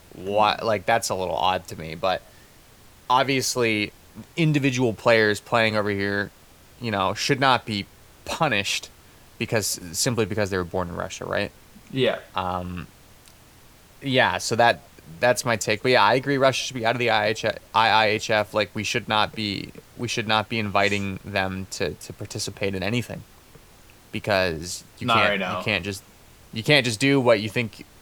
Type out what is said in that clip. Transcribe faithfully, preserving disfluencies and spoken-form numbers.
what, like, that's a little odd to me. But obviously, individual players playing over here, you know, should not be punished because simply because they were born in Russia, right? Yeah. Um. Yeah. So that that's my take. But yeah, I agree. Russia should be out of the I I H F. Like, we should not be we should not be inviting them to, to participate in anything, because you not can't right now. you can't just you can't just do what you think